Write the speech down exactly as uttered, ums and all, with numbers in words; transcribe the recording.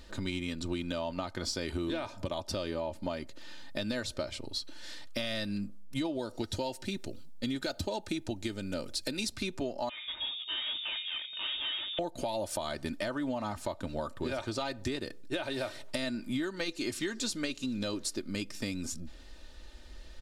comedians we know. I'm not going to say who, yeah. but I'll tell you off mic, and their specials. And you'll work with twelve people, and you've got twelve people giving notes. And these people are more qualified than everyone I fucking worked with because yeah. I did it. Yeah, yeah. And you're making, if you're just making notes that make things